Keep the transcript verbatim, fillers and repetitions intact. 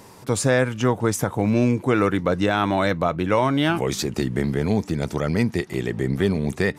Sergio, questa comunque, lo ribadiamo, è Babilonia. Voi siete i benvenuti naturalmente e le benvenute